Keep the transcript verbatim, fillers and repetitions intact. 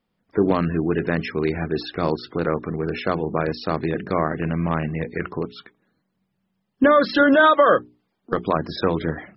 the one who would eventually have his skull split open with a shovel by a Soviet guard in a mine near Irkutsk. "No, sir, never!" replied the soldier.